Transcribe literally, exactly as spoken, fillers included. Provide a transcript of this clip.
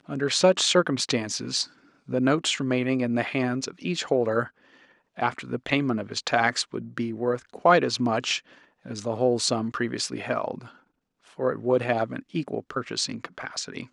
Under such circumstances, the notes remaining in the hands of each holder after the payment of his tax would be worth quite as much as the whole sum previously held, for it would have an equal purchasing capacity.